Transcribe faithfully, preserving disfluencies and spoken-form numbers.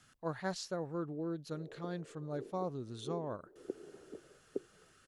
Or hast thou heard words unkind from thy father the Tsar?